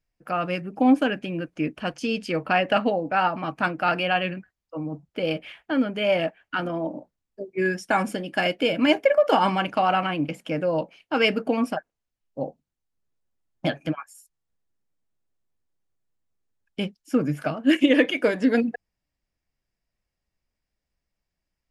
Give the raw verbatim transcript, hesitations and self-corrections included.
かウェブコンサルティングっていう立ち位置を変えた方が、まあ、単価上げられると思って、なので、あの、そういうスタンスに変えて、まあ、やってることはあんまり変わらないんですけど、まあ、ウェブコンサルをやってます。え、そうですか？いや、結構自分